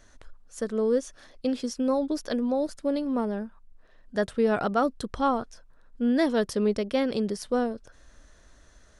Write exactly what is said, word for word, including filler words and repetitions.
said Louis, in his noblest and most winning manner, "that we are about to part, never to meet again in this world."